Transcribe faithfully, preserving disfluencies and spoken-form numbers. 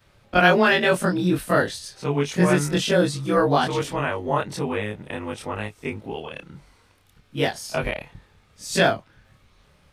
But I want to know from you first. So which one? Because it's the shows you're watching. So which one I want to win and which one I think will win. Yes. Okay. So,